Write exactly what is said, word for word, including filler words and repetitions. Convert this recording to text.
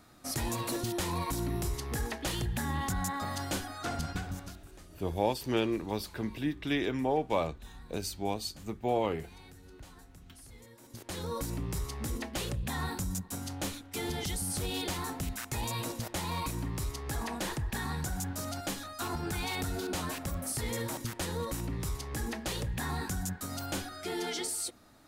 The horseman was completely immobile, as was the boy.